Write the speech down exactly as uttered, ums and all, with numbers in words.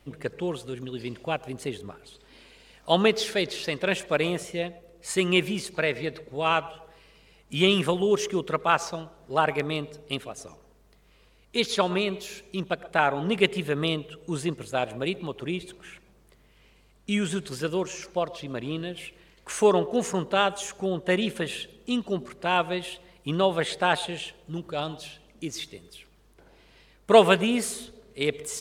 catorze, dois mil e vinte e quatro, vinte e seis de março. Aumentos feitos sem transparência, sem aviso prévio adequado e em valores que ultrapassam largamente a inflação. Estes aumentos impactaram negativamente os empresários marítimo-turísticos e os utilizadores dos portos e marinas, que foram confrontados com tarifas incomportáveis e novas taxas nunca antes existentes. Prova disso é a